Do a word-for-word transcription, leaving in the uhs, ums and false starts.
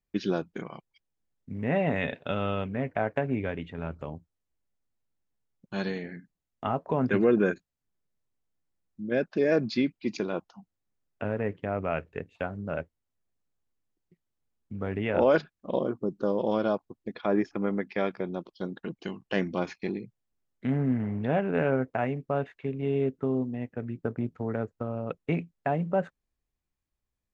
भी चलाते हो आप? मैं अ, मैं टाटा की गाड़ी चलाता हूँ। अरे आप कौन सी चला? जबरदस्त। मैं तो यार जीप की चलाता हूँ। अरे क्या बात है, शानदार। बढ़िया। और और बताओ, और आप अपने खाली समय में क्या करना पसंद करते हो टाइम पास के लिए? हम्म यार, टाइम पास के लिए तो मैं कभी कभी थोड़ा सा एक टाइम पास